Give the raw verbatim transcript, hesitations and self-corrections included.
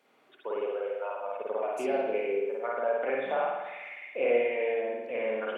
pues una fotografía de, de marca de prensa. Eh, eh, nos